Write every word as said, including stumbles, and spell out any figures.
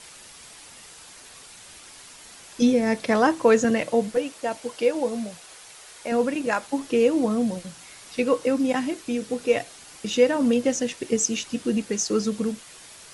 E é aquela coisa, né? Obrigar porque eu amo. É obrigar porque eu amo. Chega, eu me arrepio, porque geralmente essas, esses tipos de pessoas, o grupo